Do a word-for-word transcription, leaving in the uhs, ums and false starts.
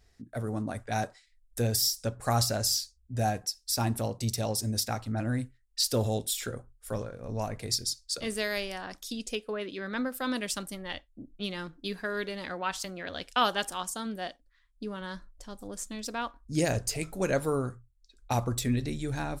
everyone like that, the, the process that Seinfeld details in this documentary still holds true for a, a lot of cases. So is there a uh, key takeaway that you remember from it, or something that, you know, you heard in it or watched and you're like, oh, that's awesome, that you want to tell the listeners about? Yeah. Take whatever opportunity you have